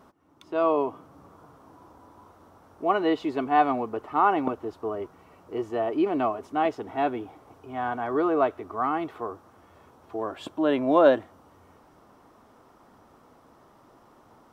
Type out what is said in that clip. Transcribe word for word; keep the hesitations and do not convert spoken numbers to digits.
So one of the issues I'm having with batoning with this blade is that even though it's nice and heavy, and I really like to grind for for splitting wood,